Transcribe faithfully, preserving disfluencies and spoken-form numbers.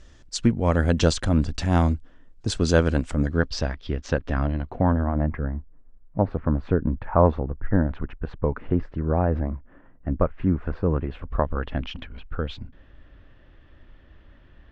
Sweetwater had just come to town. This was evident from the gripsack he had set down in a corner on entering, also from a certain tousled appearance which bespoke hasty rising and but few facilities for proper attention to his person.